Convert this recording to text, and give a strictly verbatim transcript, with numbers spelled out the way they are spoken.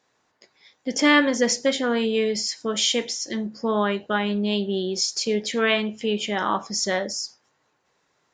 The term is especially used for ships employed by navies to train future officers.